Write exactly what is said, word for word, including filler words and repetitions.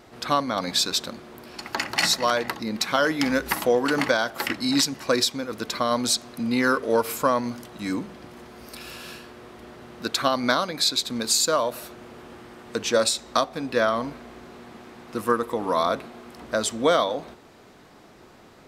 Tom mounting system. Slide the entire unit forward and back for ease and placement of the toms near or from you. The tom mounting system itself adjusts up and down the vertical rod, as well